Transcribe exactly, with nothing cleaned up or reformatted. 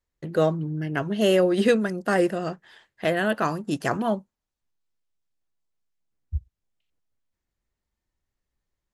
Gồm mà nọng heo với măng tây thôi hả? Hay là nó còn cái gì chỏng không?